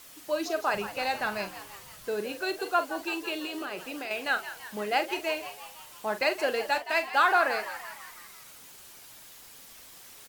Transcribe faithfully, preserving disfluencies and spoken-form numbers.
पयशे फारीक केल्यात हांवें, तरीकय तुका बुकिंग केल्ली म्हायती मेळना म्हळ्यार कितें? हॉटेल चलयतात काय गाडो रे?